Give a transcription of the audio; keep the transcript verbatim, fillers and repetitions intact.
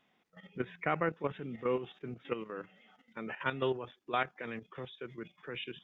The scabbard was embossed in silver, and the handle was black and encrusted with precious stones.